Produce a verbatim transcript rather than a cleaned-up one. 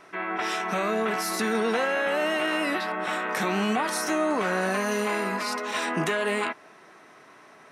Oh, it's too late. Come watch the waste. Dirty.